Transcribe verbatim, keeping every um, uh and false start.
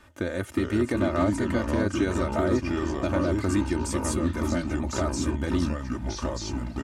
Der F D P-Generalsekretär Djerzaray nach einer Präsidiumssitzung der Freien Demokraten in Berlin.